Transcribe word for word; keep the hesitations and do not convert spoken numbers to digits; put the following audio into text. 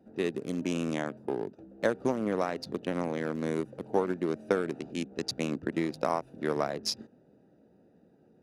in being air-cooled. Air-cooling your lights will generally remove a quarter to a third of the heat that's being produced off of your lights.